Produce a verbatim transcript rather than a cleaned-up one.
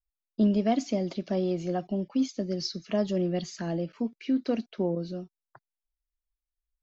In diversi altri paesi la conquista del suffragio universale fu più tortuoso.